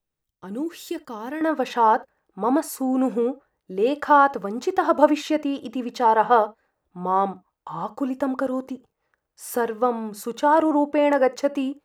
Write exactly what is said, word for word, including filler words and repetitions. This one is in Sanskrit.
अनूह्यकारणवशात् मम सूनुः लेखात् वञ्चितः भविष्यति इति विचारः माम् आकुलितं करोति। सर्वं सुचारुरूपेण गच्छति।